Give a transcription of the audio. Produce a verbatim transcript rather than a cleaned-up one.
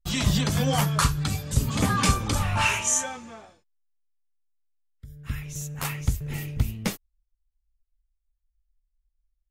Ice. Ice, ice, baby.